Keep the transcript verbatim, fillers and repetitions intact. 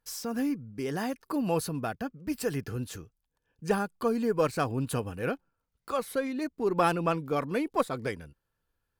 सधैँ बेलायतको मौसमबाट विचलित हुन्छु, जहाँ कहिले वर्षा हुन्छ भनेर कसैले पूर्वानुमान गर्नै पो सक्दैनन्।